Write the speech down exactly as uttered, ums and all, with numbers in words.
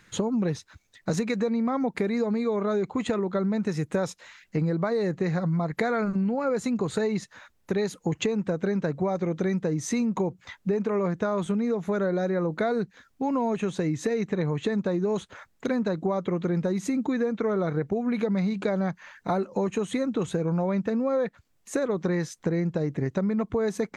hombres. Así que te animamos, querido amigo Radio Escucha localmente, si estás en el Valle de Texas, marcar al nueve cinco seis, tres ocho cero, tres cuatro tres cinco. Dentro de los Estados Unidos, fuera del área local, uno ocho seis seis, tres ocho dos, tres cuatro tres cinco. Y dentro de la República Mexicana, al ochocientos, cero noventa y nueve, cero tres treinta y tres. También nos puedes escribir